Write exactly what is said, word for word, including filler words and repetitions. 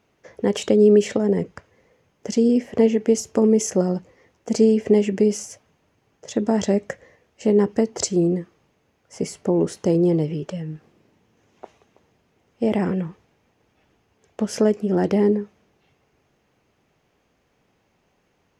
na čtení myšlenek. Dřív, než bys pomyslel, dřív, než bys třeba řekl, že na Petřín si spolu stejně nevyjdem. Je ráno. Poslední leden.